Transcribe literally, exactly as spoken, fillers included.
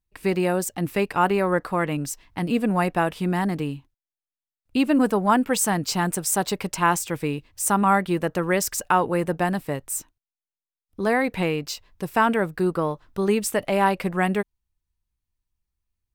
videos and fake audio recordings, and even wipe out humanity. Even with a one percent chance of such a catastrophe, some argue that the risks outweigh the benefits. Larry Page, the founder of Google, believes that A I could render